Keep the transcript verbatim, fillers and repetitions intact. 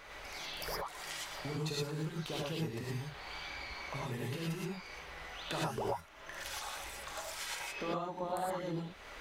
वो चैनल पर क्या क्या देते हैं और मैंने क्या दिया? तो आप